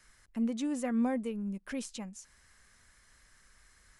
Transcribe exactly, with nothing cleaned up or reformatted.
And the Jews are murdering the Christians.